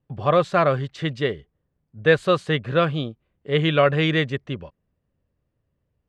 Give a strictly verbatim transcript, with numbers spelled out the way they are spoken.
ଭରସା ରହିଛି ଯେ ଦେଶ ଶୀଘ୍ର ହିଁ ଏହି ଲଢ଼େଇରେ ଜିତିବ ।